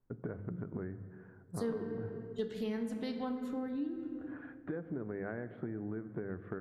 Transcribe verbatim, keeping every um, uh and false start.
Definitely. So um, Japan's a big one for you? Definitely. I actually lived there for